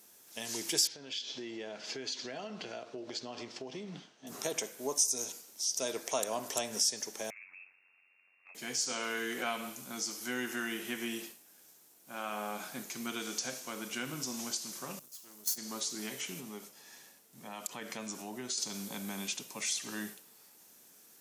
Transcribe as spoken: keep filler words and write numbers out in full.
And we've just finished the uh, first round, uh, August nineteen fourteen. And Patrick, what's the state of play? I'm playing the central power. Okay, so um, there's a very, very heavy uh, and committed attack by the Germans on the Western Front. That's where we've seen most of the action, and they've uh, played Guns of August and, and managed to push through